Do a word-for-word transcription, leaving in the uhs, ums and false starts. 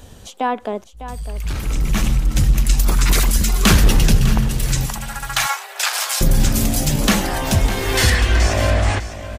start कर start कर